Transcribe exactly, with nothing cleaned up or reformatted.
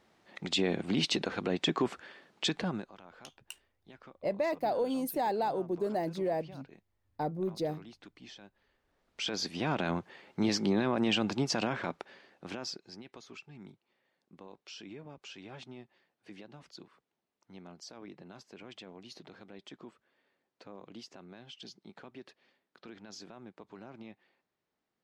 gdzie w liście do Hebrajczyków czytamy o Rahab jako Ebee ka onyeisi ala obodo Naijiria bi? Abuja. Autor listu pisze: przez wiarę nie zginęła nierządnica Rahab wraz z nieposłusznymi, bo przyjęła przyjaźnie wywiadowców. Niemal cały jedenasty rozdział listu do Hebrajczyków to lista mężczyzn i kobiet, których nazywamy popularnie